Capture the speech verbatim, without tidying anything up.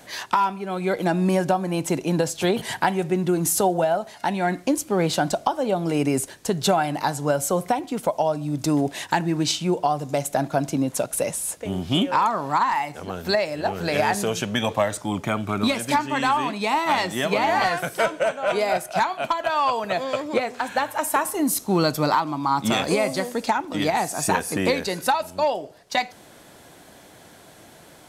Um, you know, you're in a male-dominated industry and you've been doing so well, and you're an inspiration to other young ladies to join as well. So thank you for all you do, and we wish you all the best and continued success. Thank mm-hmm. you. All right. Yeah, lovely, lovely. Yeah, and so should big up our school, Camperdown. Yes, Camperdown. Yes, yeah, yes. Camperdown. Yes, Camperdown. Mm-hmm. Yes, that's Assassin School as well, alma mater. Yes. Yeah, Jeffrey Campbell. Yes, yes Assassin. Yes, yes. Agent South School. Check.